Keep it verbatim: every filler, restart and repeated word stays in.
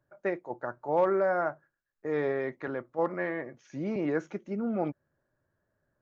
Coca-Cola, eh, que le pone, sí, es que tiene un montón